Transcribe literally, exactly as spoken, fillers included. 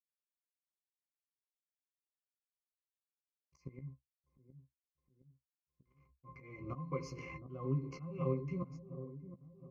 Sí, sí, sí. Ok, no, pues la última, la última.